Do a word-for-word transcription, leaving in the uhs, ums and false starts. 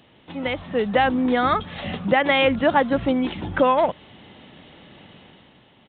Inès d'Amiens, d'Anaël de Radio Phoenix Caen.